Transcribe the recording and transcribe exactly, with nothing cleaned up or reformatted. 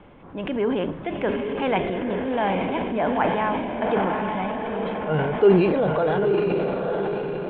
Những cái biểu hiện tích cực hay là chỉ những lời nhắc nhở ngoại giao ở chừng mực như thế? À, tôi nghĩ là có lẽ nó